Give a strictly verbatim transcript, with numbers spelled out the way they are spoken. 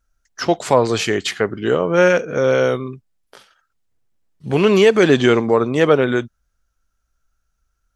Çok fazla şey çıkabiliyor ve e, bunu niye böyle diyorum bu arada? Niye ben öyle